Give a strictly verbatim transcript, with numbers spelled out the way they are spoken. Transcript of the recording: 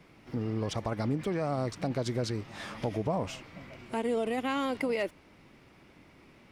Los aparcamientos ya están casi casi ocupados. Arrigorriaga, ¿qué voy a decir?